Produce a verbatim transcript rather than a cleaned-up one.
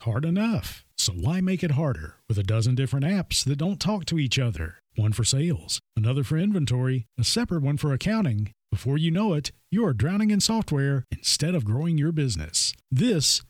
Hard enough. So why make it harder with a dozen different apps that don't talk to each other? One for sales, another for inventory, a separate one for accounting. Before you know it, you are drowning in software instead of growing your business. This